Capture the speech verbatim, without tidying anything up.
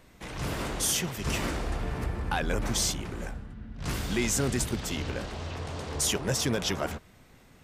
Survécu à l'impossible. Les Indestructibles sur National Geographic.